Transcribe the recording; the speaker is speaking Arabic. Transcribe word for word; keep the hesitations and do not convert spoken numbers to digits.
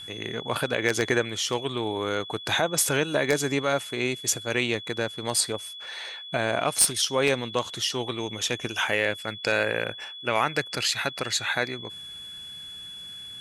إيه، واخد اجازه كده من الشغل، وكنت حابب استغل الاجازه دي بقى في ايه، في سفريه كده، في مصيف. آه، افصل شويه من ضغط الشغل ومشاكل الحياه. فانت آه، لو عندك ترشيحات ترشحها لي يبقى